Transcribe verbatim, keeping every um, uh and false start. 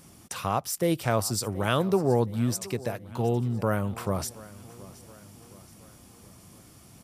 top steakhouses around the world use to get that golden brown crust.